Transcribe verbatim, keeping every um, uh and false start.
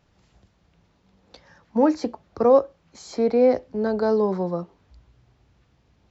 мультик про сиреноголового